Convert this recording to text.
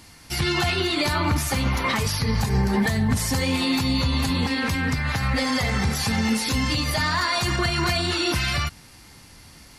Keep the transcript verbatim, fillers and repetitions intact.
是为了谁，还是不能睡？冷冷清清的在回味。